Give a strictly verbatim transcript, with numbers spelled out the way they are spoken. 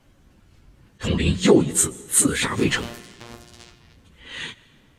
佟麟又一次自杀未成。